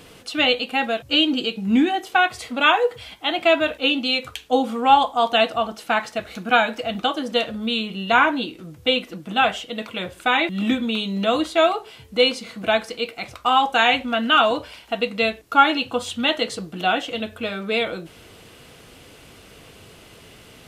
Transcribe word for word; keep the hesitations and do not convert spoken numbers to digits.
Twee, ik heb er één die ik nu het vaakst gebruik. En ik heb er één die ik overal altijd al het vaakst heb gebruikt. En dat is de Milani Baked Blush in de kleur vijf Luminoso. Deze gebruikte ik echt altijd. Maar nou heb ik de Kylie Cosmetics Blush in de kleur Wear a